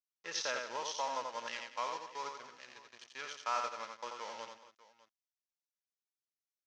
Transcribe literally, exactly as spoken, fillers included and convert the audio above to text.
Dit is het losstanden van een eenvoudig quotum in de bestuursraden van een grote onderneming.